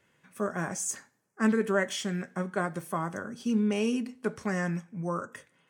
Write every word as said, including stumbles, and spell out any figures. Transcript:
for us under the direction of God the Father. He made the plan work.